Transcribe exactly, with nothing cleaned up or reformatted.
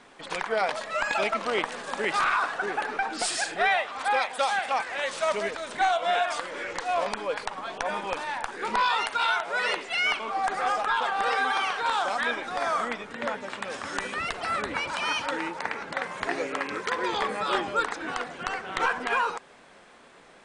Look your eyes. So they can breathe. Breathe. Breathe. Hey! Stop, stop, stop. Hey, stop, breathe. Let's go, man. On the voice. On the voice. Come on, stop, breathe. Stop moving. Breathe. If you're not touching it, breathe. Breathe. Breathe. Breathe. Breathe. Breathe. Breathe.